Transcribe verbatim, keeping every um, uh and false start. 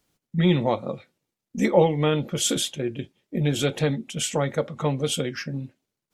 Meanwhile, the old man persisted in his attempt to strike up a conversation.